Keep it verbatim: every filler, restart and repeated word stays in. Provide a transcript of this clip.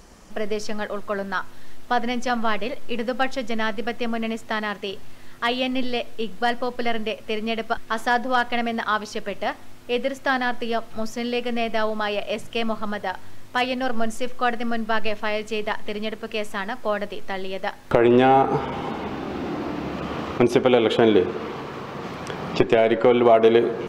പ്രദേശങ്ങൾ ഉൾക്കൊള്ളുന്ന പതിനഞ്ചാം വാർഡിൽ ഇടതുപക്ഷ ജനാധിപത്യ മുന്നണി സ്ഥാനാർത്ഥി ഐ എന്നിലെ ഇക്ബാൽ പോപ്പുലറിന്റെ തിരഞ്ഞെടുപ്പ് അസാധുവാക്കണമെന്ന് ആവശ്യപ്പെട്ട് എതിർ സ്ഥാനാർത്ഥിയും മുസ്ലിം ലീഗ് നേതാവുമായ എസ് കെ മുഹമ്മദ് പയ്യന്നൂർ മുൻസിഫ് കോടതി മുൻപാകെ ഫയൽ ചെയ്ത തിരഞ്ഞെടുപ്പ് കേസാണ് കോടതി തള്ളിയത്. കഴിഞ്ഞ മുനിസിപ്പൽ ഇലക്ഷനിൽ ചിറ്റാരിക്കോൽ വാർഡിൽ